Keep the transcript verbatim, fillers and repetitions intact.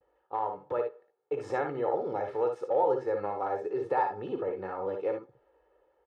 Um, but examine your own life, or let's all examine our lives. Is that me right now? Like, am